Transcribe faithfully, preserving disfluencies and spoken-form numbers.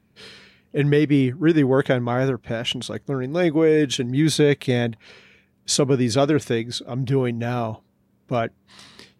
and maybe really work on my other passions like learning language and music and some of these other things I'm doing now. But